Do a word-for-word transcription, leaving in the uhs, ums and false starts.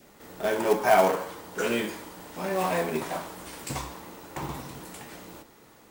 I have no power. Any? Why don't I have any power?